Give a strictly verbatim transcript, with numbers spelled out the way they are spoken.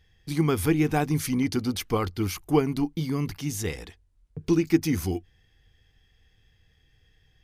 de uma variedade infinita de desportos quando e onde quiser. Aplicativo